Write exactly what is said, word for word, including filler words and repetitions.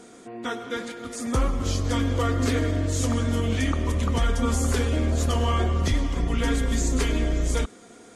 Тогда пацана посчитать потери, суммы нули погибают на сцене. Снова один, прогуляюсь без тени.